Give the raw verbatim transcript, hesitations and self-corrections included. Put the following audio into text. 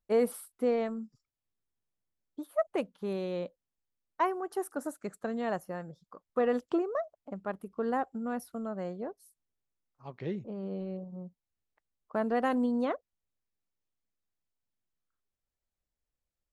Este, fíjate que hay muchas cosas que extraño de la Ciudad de México, pero el clima en particular no es uno de ellos. Ah, ok. Eh, Cuando era niña,